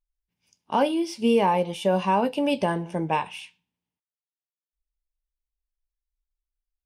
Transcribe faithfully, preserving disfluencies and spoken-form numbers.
I'll use V I to show how it can be done from Bash.